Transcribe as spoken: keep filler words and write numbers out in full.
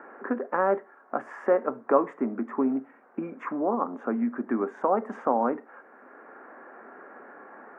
could add a set of ghosting between each one. So you could do a side to side,